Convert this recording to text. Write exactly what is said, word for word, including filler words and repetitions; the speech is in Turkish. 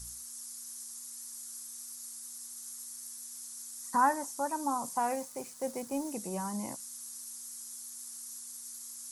Servis var ama serviste, işte, dediğim gibi, yani